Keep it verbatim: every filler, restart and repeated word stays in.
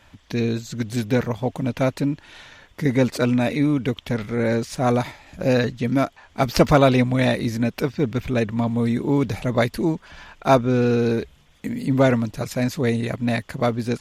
ዝዝደረኹ ኩነታትን ክገልጸልና እዩ ዶክተር ሳላሕ ጀማዕ ኣብ ዝተፈላለዩ ሞያ እዩ ዝነጥፍ ብፍላይ ድማ ሞይኡ ድሕረ ባይትኡ ኣብ ኢንቫይሮንመንታል ሳይንስ ወይ ኣብ ናይ ኣከባቢ